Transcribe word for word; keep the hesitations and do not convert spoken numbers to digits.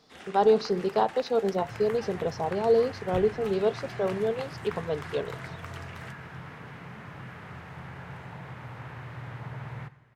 Varios sindicatos y organizaciones empresariales realizan diversas reuniones y convenciones.